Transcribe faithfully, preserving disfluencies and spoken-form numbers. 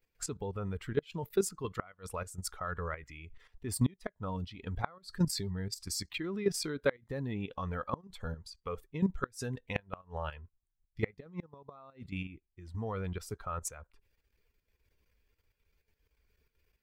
flexible than the traditional physical driver's license card or I D, this new technology empowers consumers to securely assert their identity on their own terms, both in person and online. The IDEMIA Mobile I D is more than just a concept.